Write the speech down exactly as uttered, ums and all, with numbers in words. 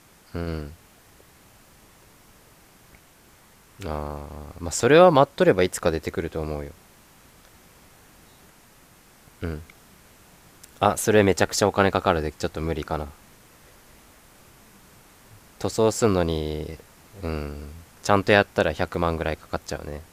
うん。ああ、まあそれは待っとればいつか出てくると思うよ。うん。あ、それめちゃくちゃお金かかるで、ちょっと無理かな。塗装すんのに、うん、ちゃんとやったらひゃくまんぐらいかかっちゃうね。